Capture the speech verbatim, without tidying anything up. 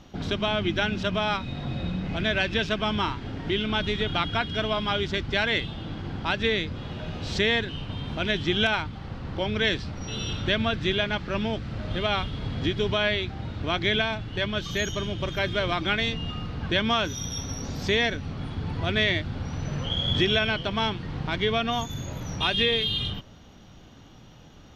લોકસભા, વિધાનસભા અને રાજ્યસભામાં બિલમાંથી જે બાકાત કરવામાં આવી છે ત્યારે આજે શહેર અને જિલ્લા કોંગ્રેસ તેમજ જિલ્લાના પ્રમુખ એવા જીતુભાઈ વાઘેલા તેમજ શહેર પ્રમુખ પ્રકાશભાઈ વાઘાણી તેમજ શહેર અને જિલ્લાના તમામ આગેવાનો આજે